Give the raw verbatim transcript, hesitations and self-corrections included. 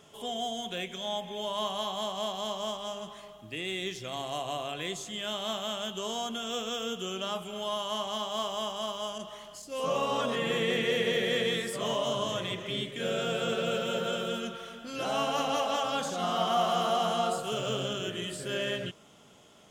Fond des grands bois, déjà les chiens donnent de la voix. Sonnez, sonnez piqueux, la chasse du Seigneur.